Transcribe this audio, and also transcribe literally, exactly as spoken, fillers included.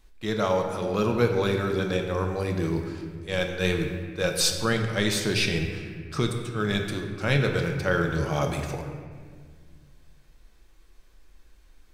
get out a little bit later than they normally do, and they that spring ice fishing could turn into kind of an entire new hobby for them.